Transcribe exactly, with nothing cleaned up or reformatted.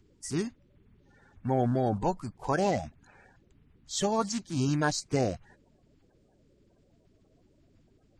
つ？もうもう僕これ、正直言いまして、